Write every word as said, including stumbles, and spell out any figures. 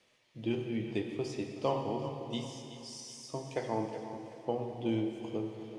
deux rue des Fossés Tambours, dix, cent quarante Pont-d'Œuvre